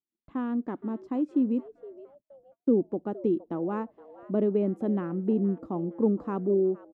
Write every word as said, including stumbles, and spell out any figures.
ทางกลับมาใช้ชีวิตสู่ปกติแต่ว่าบริเวณสนามบินของกรุงคาบู